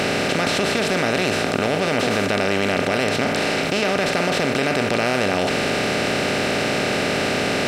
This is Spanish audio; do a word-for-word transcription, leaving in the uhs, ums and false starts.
más sucios de Madrid. Luego podemos intentar adivinar cuál es, ¿no? Y ahora estamos en plena temporada de la O.